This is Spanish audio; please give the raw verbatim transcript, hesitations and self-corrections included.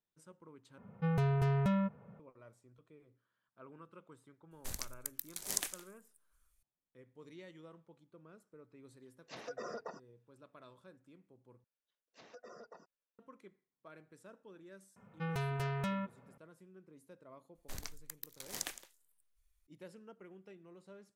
aprovechar volar. Siento que alguna otra cuestión como parar el tiempo, tal vez, eh, podría ayudar un poquito más, pero te digo, sería esta cuestión de, pues, la paradoja del tiempo, porque, porque para empezar podrías investigar, si te están haciendo una entrevista de trabajo, pongamos ese ejemplo otra vez, y te hacen una pregunta y no lo sabes,